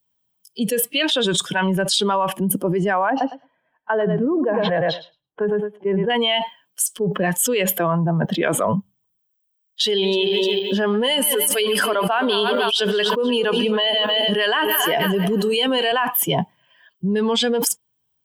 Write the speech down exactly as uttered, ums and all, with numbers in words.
I to jest pierwsza rzecz, która mnie zatrzymała w tym, co powiedziałaś, ale druga rzecz to jest stwierdzenie, współpracuję z tą endometriozą. Czyli, że my ze swoimi chorobami przewlekłymi robimy relacje, my budujemy relacje. My możemy